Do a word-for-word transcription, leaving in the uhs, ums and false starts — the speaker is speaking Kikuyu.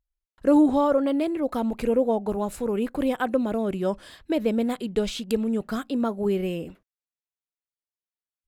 Rũhuho rũnene nĩ rũkamũkĩrwo rũgongo rwa bũrũri kũrĩa andũ marorio metheme na indo cingĩmunyũka imagwĩre.